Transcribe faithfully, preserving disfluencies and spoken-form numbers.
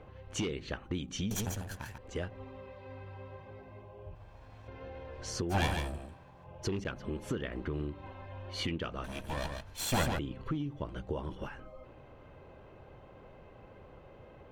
鉴赏力极强的侃家。俗人总想从自然中寻找到一个绚丽辉煌的光环。